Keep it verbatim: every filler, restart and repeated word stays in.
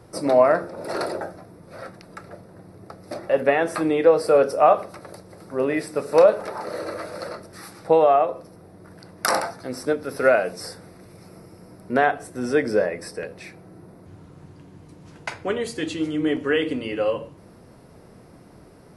It's more. Advance the needle so it's up. Release the foot. Pull out. And snip the threads. And that's the zigzag stitch. When you're stitching, you may break a needle